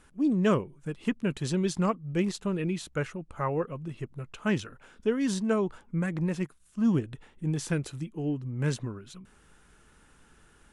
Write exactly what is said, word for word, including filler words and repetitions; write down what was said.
We know that hypnotism is not based on any special power of the hypnotizer. There is no magnetic fluid in the sense of the old mesmerism.